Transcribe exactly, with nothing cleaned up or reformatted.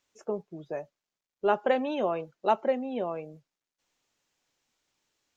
konfuze: la premiojn, la premiojn.